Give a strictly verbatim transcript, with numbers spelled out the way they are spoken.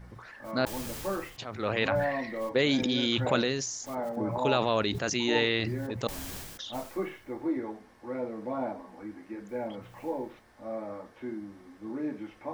Una mucha flojera. Ve, ¿y cuál es tu la favorita así de, de todo?